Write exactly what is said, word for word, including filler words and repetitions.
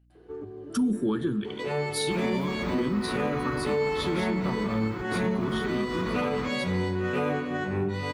朱活认为齐国缘起而发现是受到了齐国势力分化的影响。